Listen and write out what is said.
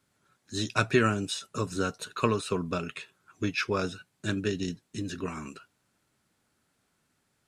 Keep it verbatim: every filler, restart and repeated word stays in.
The appearance of that colossal bulk which was embedded in the ground.